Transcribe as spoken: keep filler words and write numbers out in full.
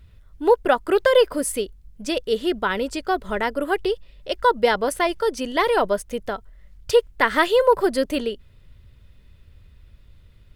ମୁଁ ପ୍ରକୃତରେ ଖୁସି ଯେ ଏହି ବାଣିଜ୍ୟିକ ଭଡ଼ାଗୃହଟି ଏକ ବ୍ୟାବସାୟିକ ଜିଲ୍ଲାରେ ଅବସ୍ଥିତ। ଠିକ୍ ତାହା ହିଁ ମୁଁ ଖୋଜୁଥିଲି।